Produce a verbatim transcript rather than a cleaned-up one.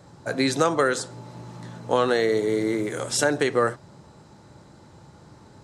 these numbers on a sandpaper